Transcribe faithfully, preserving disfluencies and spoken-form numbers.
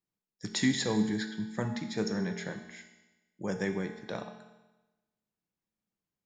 The two soldiers confront each other in a trench, where they wait for dark.